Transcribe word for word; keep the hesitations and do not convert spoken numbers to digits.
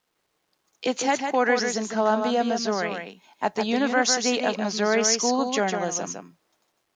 Its headquarters is in Columbia, Missouri, at the University of Missouri School of Journalism.